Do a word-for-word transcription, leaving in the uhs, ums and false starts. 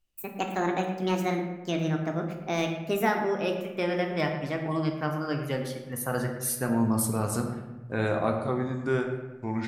Yakıt olarak belki kimyacıların girdiği nokta bu. Ee, keza bu elektrik devrelerini de yakmayacak. Onun etrafında da güzel bir şekilde saracak bir sistem olması lazım. Ee, akabininde sonuç